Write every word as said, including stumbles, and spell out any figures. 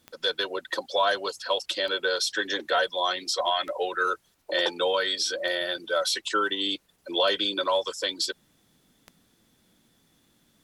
that they would comply with Health Canada stringent guidelines on odor and noise and uh, security and lighting and all the things that